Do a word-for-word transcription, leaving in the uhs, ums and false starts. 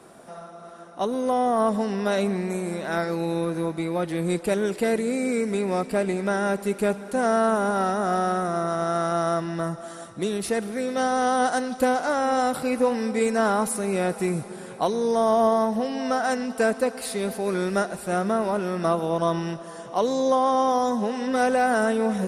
اللهم إني أعوذ بوجهك الكريم وكلماتك التامة من شر ما أنت آخذ بناصيته. اللهم أنت تكشف المأثم والمغرم. اللهم لا يهتم